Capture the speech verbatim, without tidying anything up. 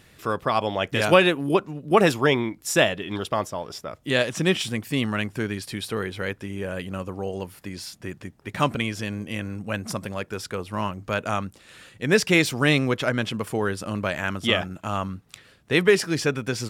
for a problem like this. Yeah. What what what has Ring said in response to all this stuff? Yeah, it's an interesting theme running through these two stories, right? The uh, you know the role of these the, the, the companies in in when something like this goes wrong. But um, in this case, Ring, which I mentioned before, is owned by Amazon. Yeah. Um, they've basically said that this is